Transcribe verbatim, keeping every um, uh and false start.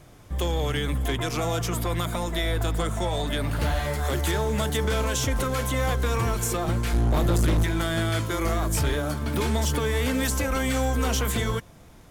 Ты держала чувства на халде, это твой холдинг. Хотел на тебя рассчитывать и опираться. Подозрительная операция. Думал, что я инвестирую в наше фьючер.